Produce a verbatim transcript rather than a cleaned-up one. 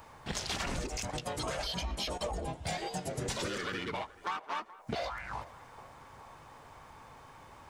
Ready to